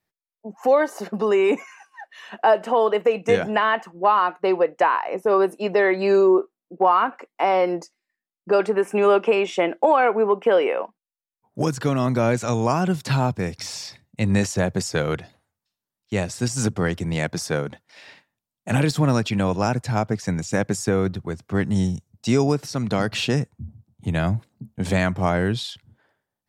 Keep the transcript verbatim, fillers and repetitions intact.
forcibly uh, told if they did yeah. not walk, they would die. So it was either you walk and go to this new location, or we will kill you. What's going on, guys? A lot of topics in this episode. Yes, this is a break in the episode. And I just want to let you know a lot of topics in this episode with Brittany deal with some dark shit, you know, vampires,